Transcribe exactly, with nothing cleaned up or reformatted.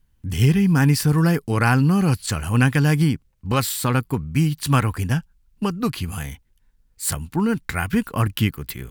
धेरै मानिसहरूलाई ओह्राल्न र चढाउनका लागि बस सडकको बिचमा रोकिँदा म दुखी भएँ। सम्पूर्ण ट्राफिक अड्किएको थियो।